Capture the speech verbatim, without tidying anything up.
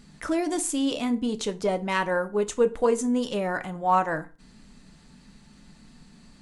Clear the sea and beach of dead matter, which would poison the air and water.